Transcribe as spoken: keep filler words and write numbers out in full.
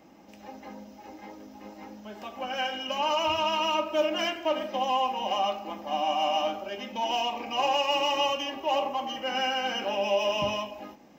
Questa quella per me quale sono a quant'altre d'intorno, d'intorno mi vedo.